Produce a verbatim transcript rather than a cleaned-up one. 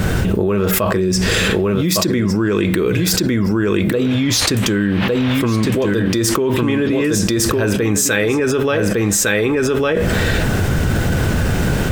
or whatever the fuck it is, or whatever used to be really good. Used to be really good. They used to do. They used from to what do, the Discord community is. The Discord has been saying as of late. Has been saying as of late.